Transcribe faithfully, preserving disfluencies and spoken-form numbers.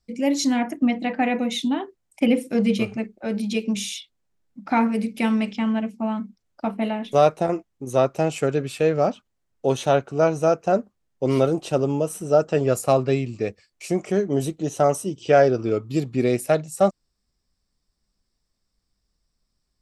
için artık metrekare başına telif Hı. ödeyecekler, ödeyecekmiş kahve dükkan mekanları falan, kafeler. Zaten zaten şöyle bir şey var. O şarkılar zaten onların çalınması zaten yasal değildi. Çünkü müzik lisansı ikiye ayrılıyor. Bir bireysel lisans,